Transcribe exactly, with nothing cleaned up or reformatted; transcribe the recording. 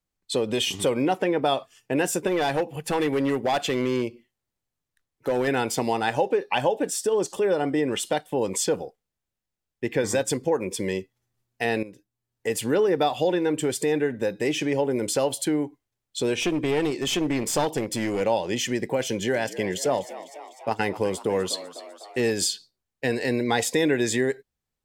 So this, mm-hmm. so nothing about, and that's the thing. I hope, Tony, when you're watching me go in on someone, I hope it, I hope it still is clear that I'm being respectful and civil, because mm-hmm. that's important to me. And it's really about holding them to a standard that they should be holding themselves to. So there shouldn't be any, this shouldn't be insulting to you at all. These should be the questions you're asking yourself behind closed doors is, and, and my standard is you're,